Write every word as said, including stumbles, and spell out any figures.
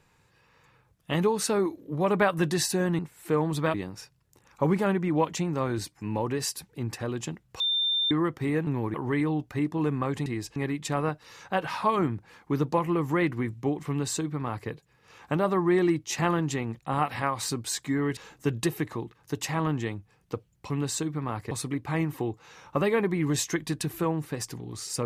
And also, what about the discerning films about aliens? Are we going to be watching those modest, intelligent, European or real people emoting at each other at home with a bottle of red we've bought from the supermarket? Another really challenging art house obscurity, the difficult, the challenging, the from the supermarket, possibly painful. Are they going to be restricted to film festivals? So